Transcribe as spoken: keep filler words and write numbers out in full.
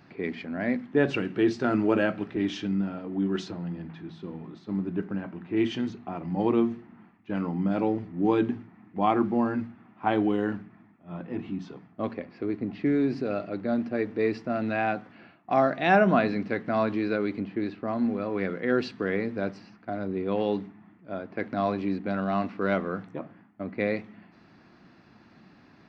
application, right? That's right, based on what application uh, we were selling into. So some of the different applications: automotive, general metal, wood, waterborne, highware, uh, adhesive. Okay, so we can choose a, a gun type based on that. Our atomizing technologies that we can choose from, well, we have air spray. That's kind of the old uh, technology, has been around forever. Yep. Okay.